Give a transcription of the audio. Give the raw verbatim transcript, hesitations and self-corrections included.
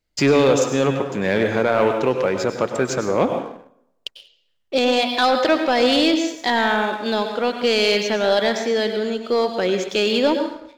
¿Has tenido la oportunidad de viajar a otro país aparte de El Salvador? Eh, a otro país, uh, no, creo que El Salvador ha sido el único país que he ido.